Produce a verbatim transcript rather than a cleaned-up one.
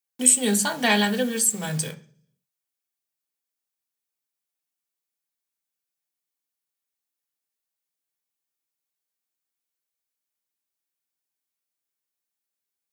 düşünüyorsan değerlendirebilirsin bence.